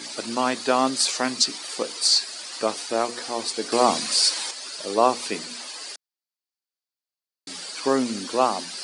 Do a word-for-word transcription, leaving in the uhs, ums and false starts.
At my dance-frantic foot doth thou cast a glance, a laughing, thrown glance?